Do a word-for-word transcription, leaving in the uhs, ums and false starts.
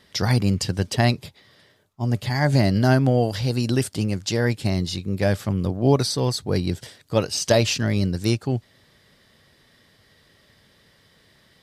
straight into the tank on the caravan. No more heavy lifting of jerry cans. You can go from the water source where you've got it stationary in the vehicle